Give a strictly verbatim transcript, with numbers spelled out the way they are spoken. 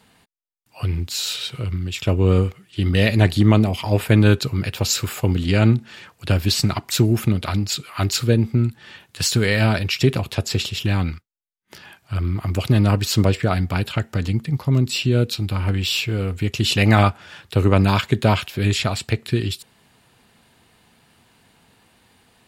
Und ähm, ich glaube, je mehr Energie man auch aufwendet, um etwas zu formulieren oder Wissen abzurufen und an, anzuwenden, desto eher entsteht auch tatsächlich Lernen. Ähm, am Wochenende habe ich zum Beispiel einen Beitrag bei LinkedIn kommentiert und da habe ich äh, wirklich länger darüber nachgedacht, welche Aspekte ich